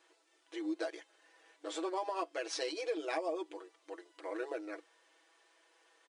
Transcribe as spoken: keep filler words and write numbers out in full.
tributaria. Nosotros vamos a perseguir el lavado por, por problemas